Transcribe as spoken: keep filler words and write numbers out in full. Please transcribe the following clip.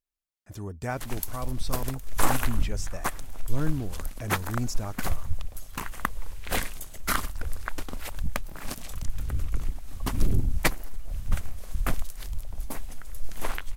And through adaptable problem solving, we do just that. Learn more at marines dot com.